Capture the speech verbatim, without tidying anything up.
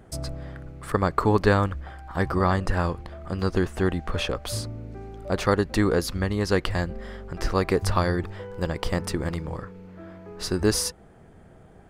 For my cooldown, I grind out another thirty push-ups. I try to do as many as I can until I get tired and then I can't do anymore. So this